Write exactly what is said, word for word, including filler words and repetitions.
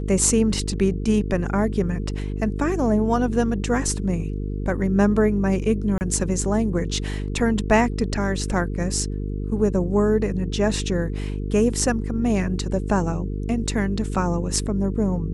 They seemed to be deep in argument, and finally one of them addressed me, but remembering my ignorance of his language, turned back to Tars Tarkas, who with a word and a gesture gave some command to the fellow and turned to follow us from the room.